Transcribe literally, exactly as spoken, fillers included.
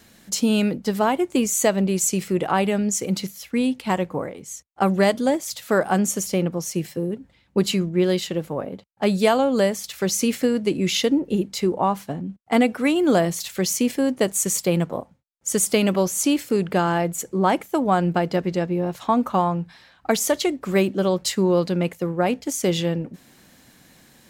The team divided these seventy seafood items into three categories. A red list for unsustainable seafood, which you really should avoid, a yellow list for seafood that you shouldn't eat too often, and a green list for seafood that's sustainable. Sustainable seafood guides, like the one by W W F Hong Kong, are such a great little tool to make the right decision.